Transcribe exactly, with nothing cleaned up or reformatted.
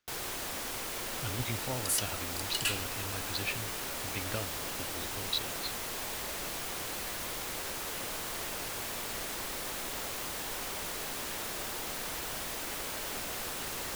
I'm looking forward to having more stability in my position and being done with the whole process.